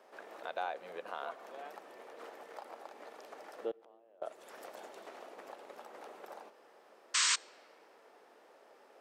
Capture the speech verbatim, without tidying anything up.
อ่าได้ไม่มีปัญหาเดินท้ายอ่ะ